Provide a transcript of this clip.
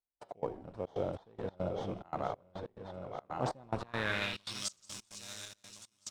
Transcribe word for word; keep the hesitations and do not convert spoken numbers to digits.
Mooi, dat was uh, zeker uh, zo'n aanrader. Zeker, uh, Bastiaan, had jij uh,